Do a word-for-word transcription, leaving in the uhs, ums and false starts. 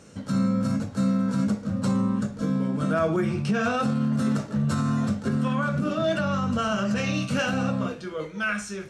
The moment I wake up, before I put on my makeup, I do a massive